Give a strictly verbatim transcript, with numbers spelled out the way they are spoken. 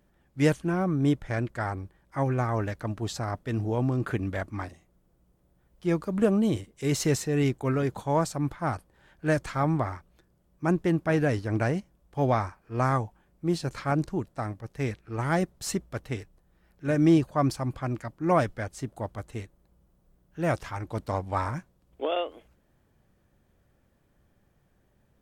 เวียดนามมีแผนการเอาลาวและกัมพูชาเป็นหัวเมืองขึ้นแบบใหม่เกี่ยวกับเรื่องนี้เอเชียเสรีก็เลยขอสัมภาษณ์และถามว่ามันเป็นไปได้อย่างไรเพราะว่าลาวมีสถานทูตต่างประเทศหลายสิบประเทศและมีความสัมพันธ์กับหนึ่งร้อยแปดสิบกว่าประเทศแล้วฐานก็ตอบว่า Well